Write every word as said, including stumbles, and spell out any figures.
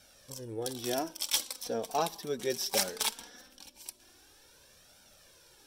in one jar. So off to a good start.